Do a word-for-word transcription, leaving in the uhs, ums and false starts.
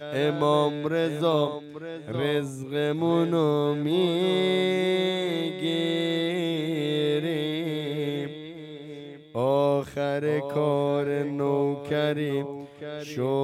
امام رضا رزقمونو میگیریم، آخر کار نوکری شو